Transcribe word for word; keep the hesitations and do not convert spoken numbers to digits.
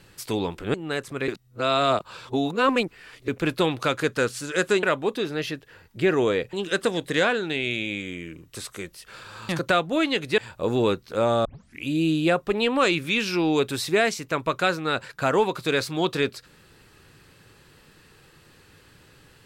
стулом, понимаете, на это смотреть, да, угамень, и при том, как это, это работают, значит, герои. Это вот реальный, так сказать, скотобойня, где, вот, и я понимаю, и вижу эту связь, и там показана корова, которая смотрит